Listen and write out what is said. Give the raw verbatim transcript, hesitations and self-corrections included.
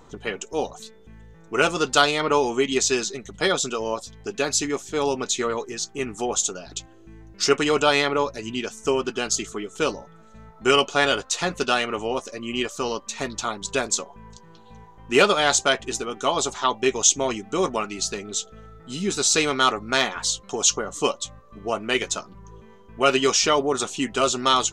compared to Earth. Whatever the diameter or radius is in comparison to Earth, the density of filler material is inverse to that. Triple your diameter and you need a third the density for your filler. Build a planet a tenth the diameter of Earth and you need a filler ten times denser. The other aspect is that regardless of how big or small you build one of these things, you use the same amount of mass per square foot, one megaton. Whether your shell waters a few dozen miles